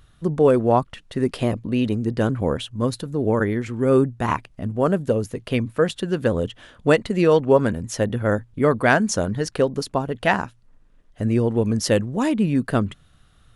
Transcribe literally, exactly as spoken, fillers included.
The boy walked to the camp leading the dun horse. Most of the warriors rode back, and one of those that came first to the village went to the old woman and said to her, "Your grandson has killed the spotted calf." And the old woman said, "Why do you come to